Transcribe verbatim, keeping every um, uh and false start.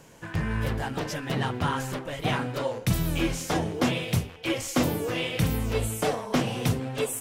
Esta noche me la paso peleando. Eso es, eso es, eso es.